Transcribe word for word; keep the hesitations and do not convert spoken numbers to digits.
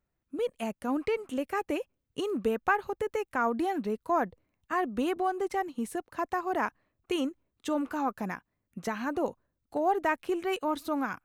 ᱢᱤᱫ ᱮᱠᱟᱣᱩᱱᱴᱮᱱᱴ ᱞᱮᱠᱟᱛᱮ, ᱤᱧ ᱵᱮᱯᱟᱨ ᱦᱚᱛᱮᱛᱮ ᱠᱟᱹᱣᱰᱤᱭᱟᱱ ᱨᱮᱠᱚᱨᱰ ᱟᱨ ᱵᱮᱼᱵᱚᱱᱫᱮᱡᱟᱱ ᱦᱤᱥᱟᱹᱵ ᱠᱷᱟᱛᱟ ᱦᱚᱨᱟ ᱛᱮᱧ ᱪᱚᱢᱠᱟᱣ ᱟᱠᱟᱱᱟ ᱡᱟᱦᱟᱸ ᱫᱚ ᱠᱚᱨ ᱫᱟᱹᱠᱷᱤᱞ ᱨᱮᱭ ᱚᱨᱥᱚᱝᱼᱟ ᱾